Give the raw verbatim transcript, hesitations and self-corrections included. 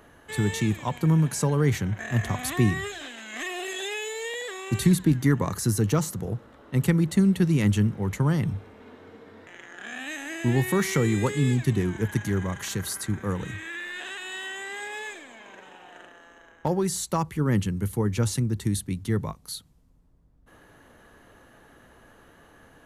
to achieve optimum acceleration and top speed. The two-speed gearbox is adjustable and can be tuned to the engine or terrain. We will first show you what you need to do if the gearbox shifts too early. Always stop your engine before adjusting the two-speed gearbox.